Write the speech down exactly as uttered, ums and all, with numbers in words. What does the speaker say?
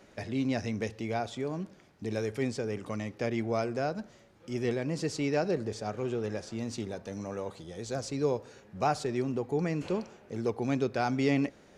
las líneas de investigación, de la defensa del conectar igualdad y de la necesidad del desarrollo de la ciencia y la tecnología. Esa ha sido base de un documento. El documento también